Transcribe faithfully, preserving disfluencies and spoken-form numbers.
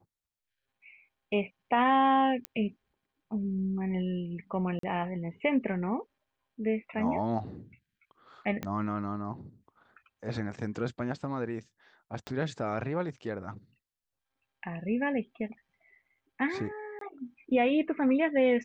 Está eh, mm, en el, como en, la- en el centro, ¿no? De España. No, En- no, no, no, no. Es en el centro de España está Madrid. Asturias está arriba a la izquierda. Arriba a la izquierda. Ah, Sí. y ahí tu familia es de